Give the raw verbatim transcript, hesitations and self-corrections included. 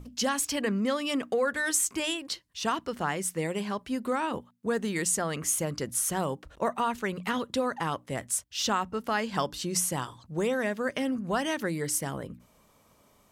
Just hit a million orders stage? Shopify's there to help you grow. Whether you're selling scented soap or offering outdoor outfits, Shopify helps you sell. Wherever and whatever you're selling.